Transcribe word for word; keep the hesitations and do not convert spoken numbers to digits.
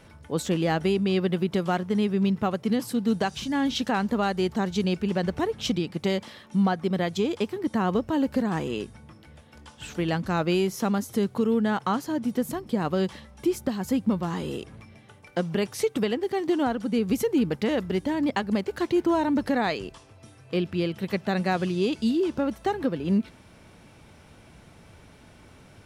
ඕස්ට්‍රේලියාවේ මේ වන විට වර්ධනය වෙමින් පවතින සුදු දක්ෂිණාංශික අන්තවාදයේ තර්ජනය පිළිබඳ පරීක්ෂණයකට මධ්‍යම රජයේ එකඟතාව පළ කරායේ. ශ්‍රී ලංකාවේ සමස්ත කුරුණා ආසාදිත සංඛ්‍යාව තිස් දහස ඉක්මවායේ. බ්‍රෙක්සිට් වෙළඳ ගනිදනු අර්බුදය විසඳීමට බ්‍රිතාන්‍ය අගමැති කටයුතු ආරම්භ කරායේ. එල් පී එල් ක්‍රිකට් තරඟාවලියේ ඊයේ පැවති තරඟවලින්